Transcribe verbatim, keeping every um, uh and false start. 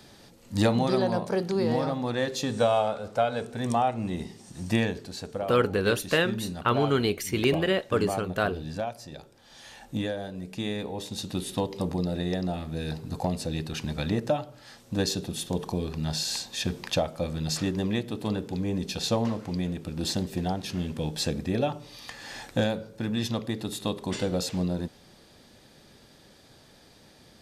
Ja, moramo, moramo reči, da tale primarni del, to se pravi, Tor de dos temps amb un únic cilindre horizontal. Je nekje osemdeset odstotno bo narejena v, do konca letošnjega leta, dvajset odstotkov nas še čaka v naslednjem letu. To ne pomeni časovno, pomeni predvsem finančno in pa obseg dela. E, približno pet odstotkov tega smo naredili.